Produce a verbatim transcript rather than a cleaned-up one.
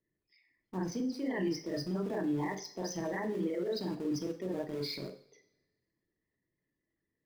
Els cinc finalistes no premiats percebran mil euros en concepte de creixet.